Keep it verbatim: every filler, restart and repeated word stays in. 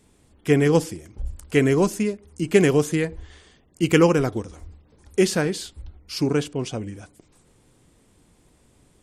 que negocie, que negocie y que negocie y que logre el acuerdo. Esa es su responsabilidad.